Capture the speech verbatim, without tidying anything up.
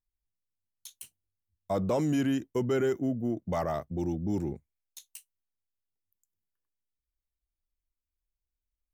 Ọdọ mmiri obere ugwu gbara gburugburu.